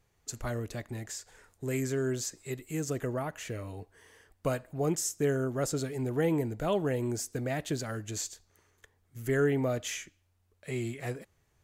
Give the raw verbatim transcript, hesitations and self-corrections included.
of pyrotechnics, lasers. It is like a rock show. But once their wrestlers are in the ring and the bell rings, the matches are just very much a, a